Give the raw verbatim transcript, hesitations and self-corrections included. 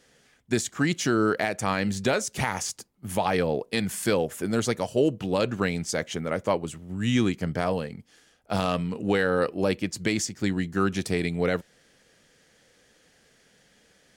this creature at times does cast vile and filth. And there's like a whole blood rain section that I thought was really compelling, um, where like it's basically regurgitating whatever